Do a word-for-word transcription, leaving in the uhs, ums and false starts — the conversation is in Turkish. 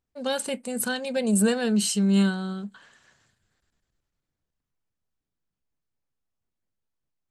Bahsettiğin sahneyi ben izlememişim ya.